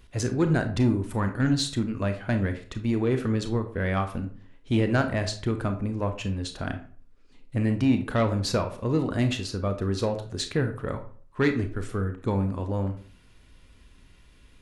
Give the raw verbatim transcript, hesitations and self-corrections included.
As it would not do for an earnest student like Heinrich to be away from his work very often, he had not asked to accompany Lottchen this time. And indeed Karl himself, a little anxious about the result of the scarecrow, greatly preferred going alone.